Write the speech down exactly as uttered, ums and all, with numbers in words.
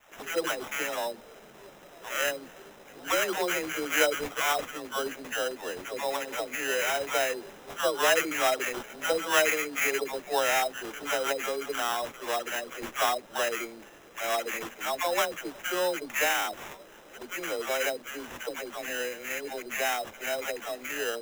to my channel, and very looking to enjoy this awesome Virgin Territory. So I want to come here as I start writing a lot of this. It doesn't write any data before or after. Since I write those amounts, it automatically stops writing my automation. Now, if I want to fill the gap between those, all I have to do is simply come here and enable the gap. And as I come here,